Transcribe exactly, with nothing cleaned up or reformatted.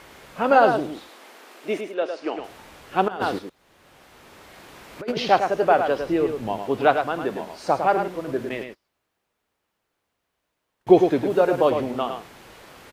همه از اوست، دیستیلاسیون همه از اوست. و این شخصیت برجسته ما، قدرتمند ما سفر میکنه به مصر، گفتگو داره با یونان.